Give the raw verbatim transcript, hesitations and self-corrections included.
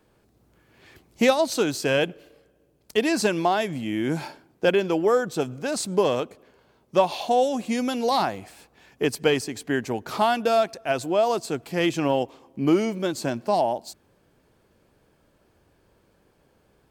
He also said, "It is in my view that in the words of this book, the whole human life, its basic spiritual conduct, as well as occasional movements and thoughts,